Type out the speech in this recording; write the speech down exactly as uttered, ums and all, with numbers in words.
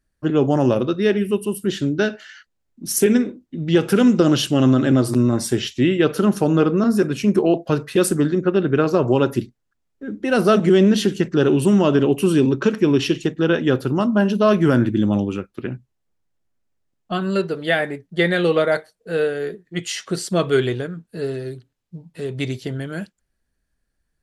ve bonolarda. Diğer yüzde otuz beşinde senin yatırım danışmanının en azından seçtiği yatırım fonlarından ziyade, çünkü o piyasa bildiğim kadarıyla biraz daha volatil. Biraz daha güvenilir şirketlere, uzun vadeli otuz yıllık, kırk yıllık şirketlere yatırman bence daha güvenli bir liman olacaktır ya. Anladım. Yani genel olarak e, üç kısma bölelim e, e, birikimimi.